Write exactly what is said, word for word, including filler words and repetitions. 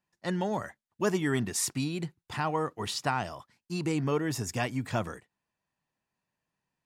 and more. Whether you're into speed, power, or style, eBay Motors has got you covered.